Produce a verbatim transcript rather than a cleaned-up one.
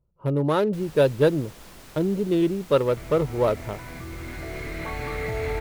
हनुमान जी का जन्म अंजनेरी पर्वत पर हुआ था।